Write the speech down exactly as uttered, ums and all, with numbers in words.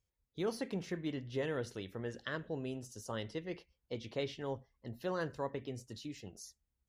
He also contributed generously from his ample means to scientific, educational, and philanthropic institutions.